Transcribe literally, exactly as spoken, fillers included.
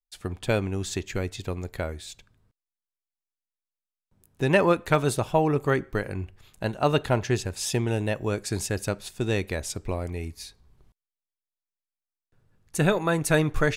from terminals situated on the coast. The network covers the whole of Great Britain, and other countries have similar networks and setups for their gas supply needs. To help maintain pressure